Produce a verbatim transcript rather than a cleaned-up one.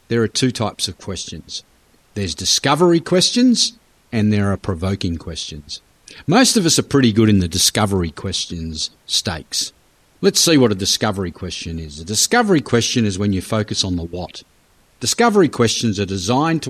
there are two types of questions. There's discovery questions and there are provoking questions. Most of us are pretty good in the discovery questions stakes. Let's see what a discovery question is. A discovery question is when you focus on the what. Discovery questions are designed to